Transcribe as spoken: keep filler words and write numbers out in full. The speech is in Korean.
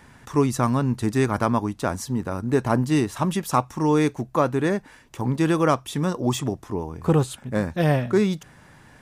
퍼센트 이상은 제재에 가담하고 있지 않습니다. 그런데 단지 삼십사 퍼센트의 국가들의 경제력을 합치면 오십오 퍼센트예요. 그렇습니다. 네. 네. 그